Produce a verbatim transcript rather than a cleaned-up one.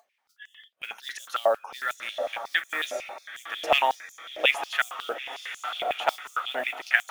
But the three steps are clear out the nucleus, make the tunnel, place the chopper, keep the chopper underneath the capsule.